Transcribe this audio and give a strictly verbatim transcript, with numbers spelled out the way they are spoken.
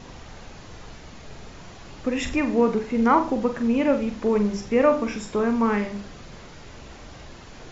Прыжки в воду. Финал Кубок мира в Японии с первого по шестое мая.